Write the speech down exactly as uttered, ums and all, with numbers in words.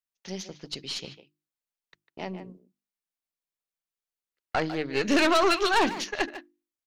Stres atıcı bir şey. Yani ayıya bile derim alırlardı.